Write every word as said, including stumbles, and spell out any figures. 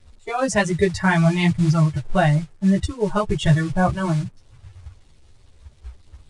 She always has a good time when Nan comes over to play, and the two will help each other without knowing it.